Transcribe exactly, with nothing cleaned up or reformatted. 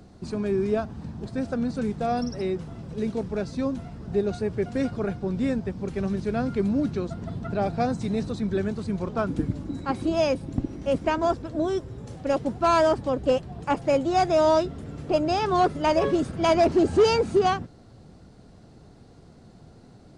Mediodía, ustedes también solicitaban eh, la incorporación de los E P Pes correspondientes, porque nos mencionaban que muchos trabajaban sin estos implementos importantes. Así es, estamos muy preocupados porque hasta el día de hoy tenemos la, defic- la deficiencia